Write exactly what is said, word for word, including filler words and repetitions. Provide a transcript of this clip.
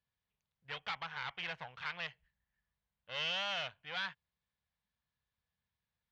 เดี๋ยวกลับมาหาปีละสองครั้งเลยเออดีป่ะ